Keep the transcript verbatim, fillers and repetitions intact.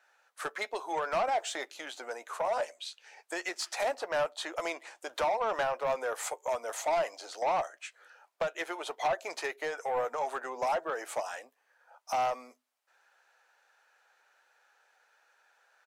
for people who are not actually accused of any crimes. It's tantamount to, I mean, the dollar amount on their on their fines is large, but if it was a parking ticket or an overdue library fine, um,